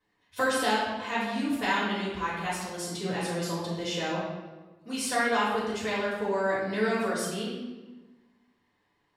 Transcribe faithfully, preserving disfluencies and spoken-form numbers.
First up, have you found a new podcast to listen to as a result of this show? We started off with the trailer for Neuroversity.